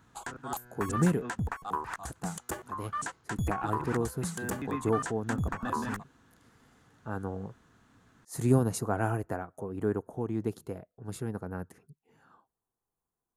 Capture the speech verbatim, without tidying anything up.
こう読める方がね、そういったアウトロー組織のこう情報なんかも発信あのするような人が現れたら、こういろいろ交流できて面白いのかなっていうふうに